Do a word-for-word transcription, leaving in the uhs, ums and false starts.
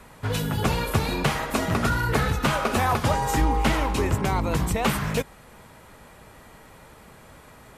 Now what you hear is not a test.